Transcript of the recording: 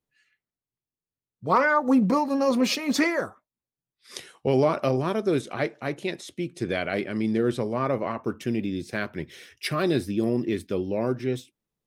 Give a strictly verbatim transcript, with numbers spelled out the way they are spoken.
Why aren't we building those machines here? Well, a lot, a lot of those, I, I can't speak to that. I, I mean, there is a lot of opportunity that's happening. China is the only, is the largest